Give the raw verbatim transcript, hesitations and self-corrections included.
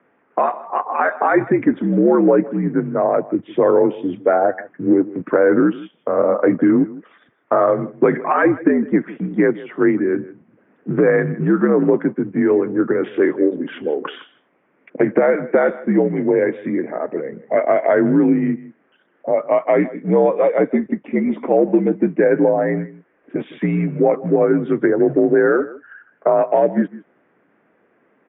I, I think it's more likely than not that Saros is back with the Predators. Uh, I do. Um, like, I think if he gets traded, then you're going to look at the deal and you're going to say, holy smokes. Like, that, that's the only way I see it happening. I, I, I really, uh, I, you know, I, I think the Kings called them at the deadline to see what was available there. Uh, obviously,